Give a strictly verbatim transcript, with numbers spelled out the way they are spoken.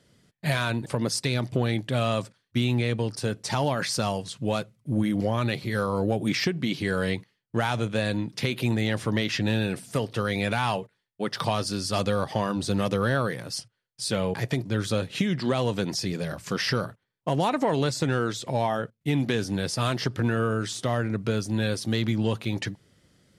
And from a standpoint of being able to tell ourselves what we want to hear or what we should be hearing, rather than taking the information in and filtering it out, which causes other harms in other areas. So I think there's a huge relevancy there for sure. A lot of our listeners are in business, entrepreneurs, starting a business, maybe looking to